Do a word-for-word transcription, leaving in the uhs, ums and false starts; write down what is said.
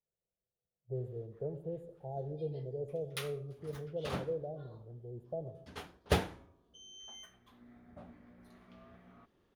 Desde entonces ha habido numerosas reediciones de la novela en el mundo hispano.